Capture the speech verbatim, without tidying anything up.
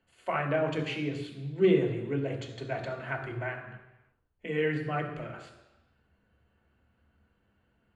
Find out if she is really related to that unhappy man. Here is my purse.